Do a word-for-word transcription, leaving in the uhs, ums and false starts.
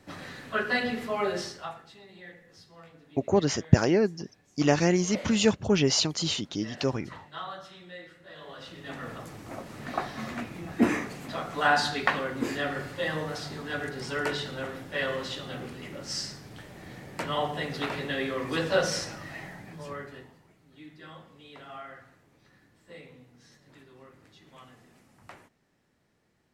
Au cours de cette période, il a réalisé plusieurs projets scientifiques et éditoriaux.